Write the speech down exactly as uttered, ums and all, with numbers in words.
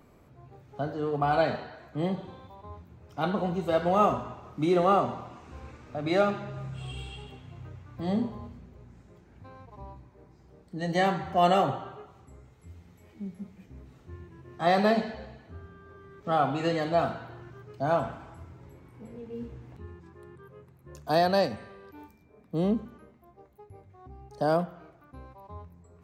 Ăn cho bà đây. Ừ. Ăn mà không xin phép đúng không? Bí đúng không? Phải bí không? Ừ. Lên xem, còn không? Ai ăn đây? Nào, bí ra nhắn nào. Nào. Ai ăn đây? Ừ. Sao?